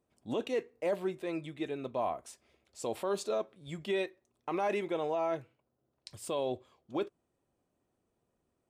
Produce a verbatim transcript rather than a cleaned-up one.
Look at everything you get in the box. So first up, you get, I'm not even going to lie. So with